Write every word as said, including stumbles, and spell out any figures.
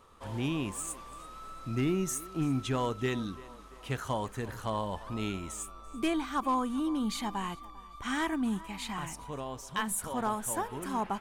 نیست نیست اینجا دل که خاطر خواه نیست. دل هوایی می شود، پر می کشد از خراسان, از خراسان تا